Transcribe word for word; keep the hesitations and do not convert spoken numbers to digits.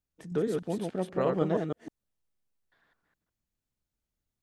Dois pontos pra prova, né?